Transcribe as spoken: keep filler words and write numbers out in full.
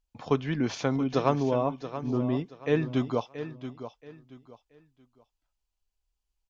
produit le fameux drap noir nommé aile de Gorp.